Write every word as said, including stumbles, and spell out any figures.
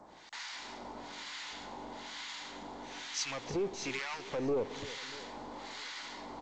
Смотреть сериал «Полет».